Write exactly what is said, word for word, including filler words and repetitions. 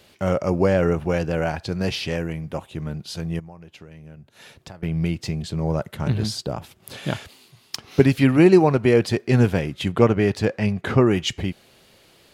uh, aware of where they're at, and they're sharing documents, and you're monitoring and having meetings and all that kind mm-hmm. of stuff. Yeah. But if you really want to be able to innovate, you've got to be able to encourage people